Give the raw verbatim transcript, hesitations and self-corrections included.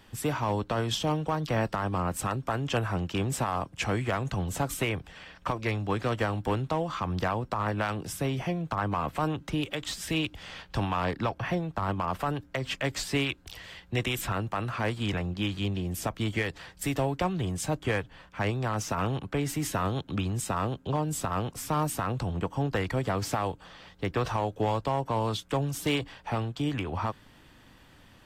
之後對相關嘅大麻產品進行檢查、取樣同測試，確認每個樣本都含有大量四氫大麻酚 T H C 同埋六氫大麻酚 H H C。呢啲產品喺二零二二年十二月至到今年七月喺亞省、卑詩省、緬省、安省、沙省同育空地區有售，亦都透過多個公司向醫療客